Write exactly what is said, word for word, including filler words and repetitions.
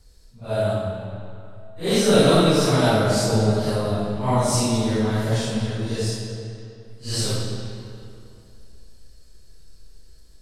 But um, basically, like, only summer out of school until um, almost senior year, my freshman year, we just just